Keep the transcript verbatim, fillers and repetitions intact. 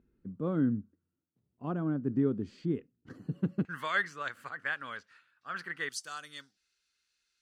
Boom. I don't want to have to deal with the shit. Vogue's like, fuck that noise. I'm just going to keep starting him.